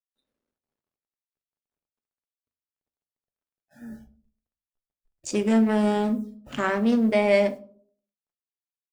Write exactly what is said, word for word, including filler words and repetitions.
지금은 밤인데